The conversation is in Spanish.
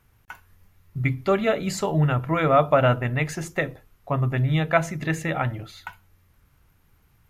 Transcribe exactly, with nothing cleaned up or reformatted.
Victoria hizo una prueba para The Next Step cuando tenía casi trece años.